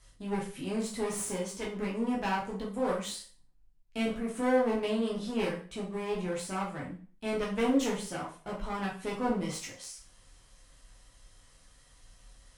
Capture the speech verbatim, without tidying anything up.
You refuse to assist in bringing about the divorce and prefer remaining here to breed your sovereign and avenge yourself upon a fickle mistress.